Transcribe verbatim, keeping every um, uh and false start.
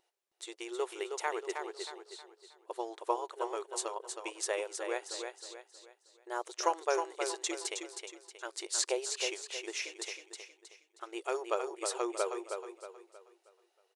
to the lovely taradiddles of old Wagner, Mozart, Bizet and the rest. Now the trombone is a tooting, out its scaly shoot, the shooting, and the oboe is hoboing.